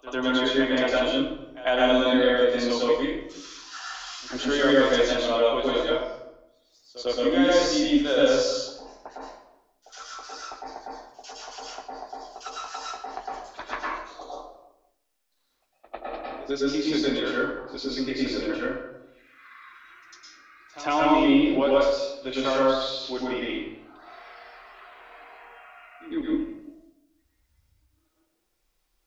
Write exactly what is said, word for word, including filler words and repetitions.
There are two paying attention. Adam and Linda are getting Sophie. I'm sure you're going to pay attention to what with you. So if you guys see this, this is key signature. This is a key signature. Tell me what the sharps would be. You.